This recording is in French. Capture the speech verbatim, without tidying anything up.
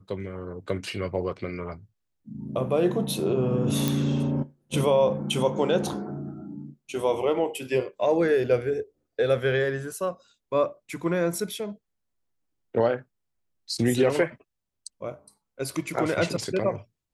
comme, euh, comme film avant Batman Nolan? Ah bah écoute, euh, tu vas, tu vas connaître, tu vas vraiment te dire, ah ouais, elle avait, elle avait réalisé ça. Bah, tu connais Inception? Ouais, c'est lui qui C'est l'a vraiment, fait. ouais. Est-ce que tu Ah, connais franchement, c'est pas mal. Interstellar?